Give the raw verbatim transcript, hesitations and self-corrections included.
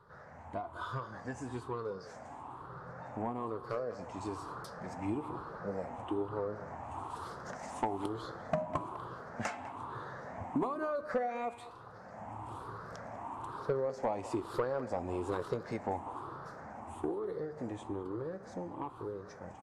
Uh, this is just one of those one owner cars that you just, it's beautiful. Okay. Dual door folders. Monocraft! So every once in a while you see flams on these, and I think people, Ford air conditioner, maximum operating charge.